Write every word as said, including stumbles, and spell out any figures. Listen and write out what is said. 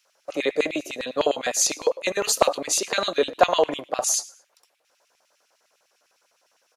reperiti nel Nuovo Messico e nello stato messicano del Tamaulipas.